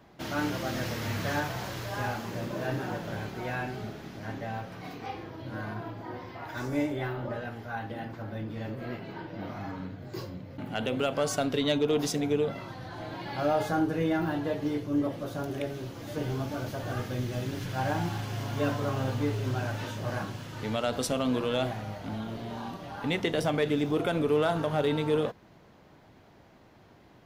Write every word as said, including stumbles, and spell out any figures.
Kepada pemerintah, ya mudah-mudahan ada perhatian terhadap uh, kami yang dalam keadaan kebanjiran ini. Hmm. Ada berapa santrinya guru di sini guru? Kalau santri yang ada di pondok pesantren Syekh Muhammad Al-Asad Al-Banjar ini sekarang ya kurang lebih lima ratus orang. lima ratus orang guru lah. Ya, ya. Hmm. Ini tidak sampai diliburkan guru lah untuk hari ini guru?